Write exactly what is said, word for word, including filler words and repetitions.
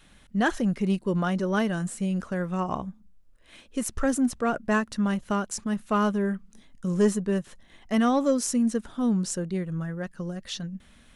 Nothing could equal my delight on seeing Clerval. His presence brought back to my thoughts my father, Elizabeth, and all those scenes of home so dear to my recollection.